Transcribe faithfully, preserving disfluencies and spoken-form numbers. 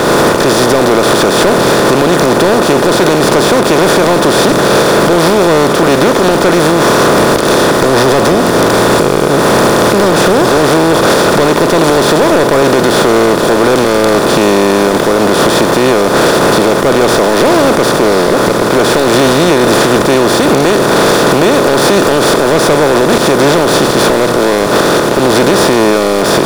présidente de l'association, et Monique Mouton, qui est au conseil d'administration, qui est référente aussi. Bonjour euh, tous les deux, comment allez-vous? Bonjour à vous. Euh, bonjour. Bonjour. Bon, on est content de vous recevoir, on va parler de, de ce problème euh, qui est un problème de société euh, qui ne va pas bien s'arranger, hein, parce que voilà, la population vieillit et les difficultés aussi, mais, mais on, sait, on, on va savoir aujourd'hui qu'il y a des gens aussi qui sont là pour, euh, pour nous aider, c'est euh,